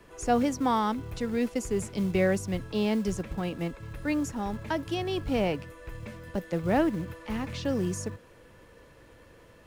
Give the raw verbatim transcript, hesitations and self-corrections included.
So his mom, to Rufus's embarrassment and disappointment, brings home a guinea pig. But the rodent actually surprised